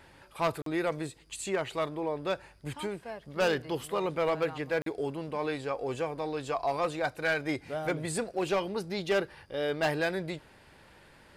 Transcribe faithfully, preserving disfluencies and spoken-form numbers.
Xatırlayıram, biz kiçik yaşlarında olanda bütün bəli, dostlarla bərabər gedərdik, odun dalıca, ocaq dalıca, ağac gətirərdik və bizim ocağımız digər e, məhəllənin digər